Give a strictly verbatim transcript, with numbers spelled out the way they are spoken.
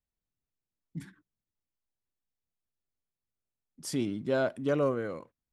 Sí, ya, ya lo veo.